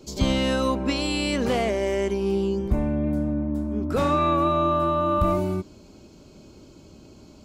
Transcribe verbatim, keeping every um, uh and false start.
Still be letting go.